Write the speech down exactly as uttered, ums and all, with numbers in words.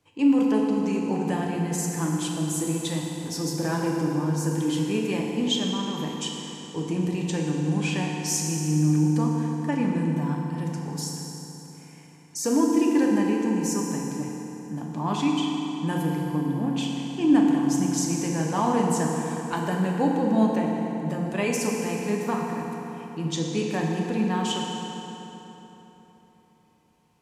In morda tudi obdarjene s kančkom sreče, da so zbrale dovolj za preživetje in še malo več. O tem pričajo noše s svinjino ruto, kar je menda redkost. Samo trikrat na leto niso pekle. Na Božič, na Veliko noč in na praznik svetega Lavrenca, a da ne bo pomote, dan prej so pekle dvakrat. In če peka ni prinašal